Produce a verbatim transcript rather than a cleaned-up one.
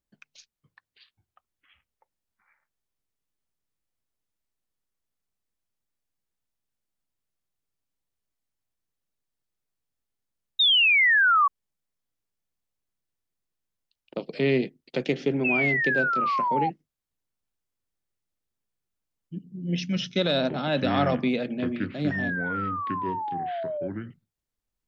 طب ايه، فاكر فيلم معين كده ترشحه لي؟ مش مشكلة، عادي، فاكر عربي فاكر أجنبي أي فيلم حاجة. معين كده ترشحولي؟